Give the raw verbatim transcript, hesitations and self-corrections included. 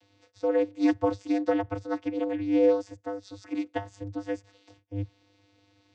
solo el diez por ciento de las personas que vieron el video se están suscritas. Entonces, eh,